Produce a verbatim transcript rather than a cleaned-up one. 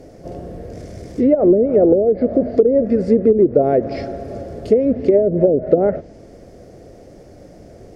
E além, é lógico, previsibilidade. Quem quer voltar